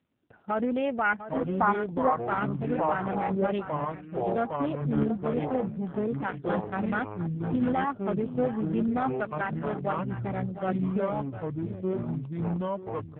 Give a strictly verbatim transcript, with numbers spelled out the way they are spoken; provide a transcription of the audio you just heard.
हरूले वास्तविक पापको पापहरू पालना गरेका जसले उनीहरूको भूगोल शास्त्रमा किल्लाहरूको विभिन्न प्रकारको वर्गीकरण गरियो।